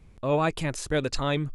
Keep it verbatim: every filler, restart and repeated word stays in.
Oh, I can't spare the time.